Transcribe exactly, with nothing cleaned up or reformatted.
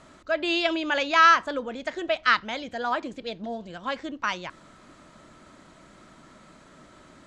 ก็ดียังมีมารยาทสรุปวันนี้จะขึ้นไปอัดไหมหรือจะรอให้ถึงสิบเอ็ดโมงถึงจะค่อยขึ้นไปอ่ะ